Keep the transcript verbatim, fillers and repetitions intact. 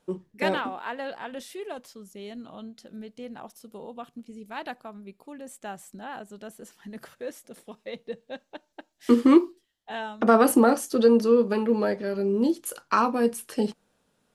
Genau, Ja. alle, alle Schüler zu sehen und mit denen auch zu beobachten, wie sie weiterkommen. Wie cool ist das, ne? Also das ist meine größte Freude. Mhm. Ähm, Aber was machst du denn so, wenn du mal gerade nichts arbeitstechnisch